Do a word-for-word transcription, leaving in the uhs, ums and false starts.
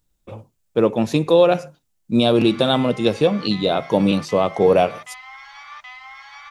pero con cinco horas me habilitan la monetización y ya comienzo a cobrar.